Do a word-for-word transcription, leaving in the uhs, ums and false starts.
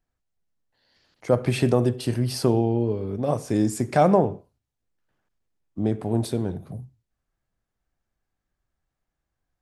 Tu vas pêcher dans des petits ruisseaux. euh, non, c'est c'est canon. Mais pour une semaine, quoi.